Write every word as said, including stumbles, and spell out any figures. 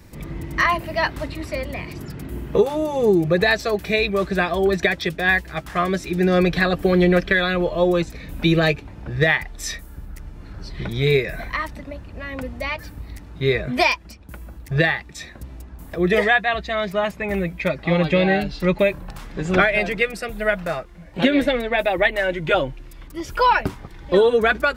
I forgot what you said last. Ooh, but that's okay, bro, because I always got your back. I promise, even though I'm in California, North Carolina will always be like that. Yeah. I have to make it rhyme with that. Yeah. That. That. We're doing rap battle challenge, last thing in the truck. You oh want to join gosh. in real quick? All right, Andrew, give him something to rap about. Okay. Give him something to rap about right now, Andrew, go. The score. Oh, rap about